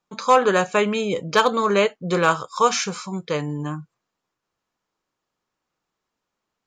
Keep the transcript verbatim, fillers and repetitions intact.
contrôle de la famille d'Arnolet de La Rochefontaine.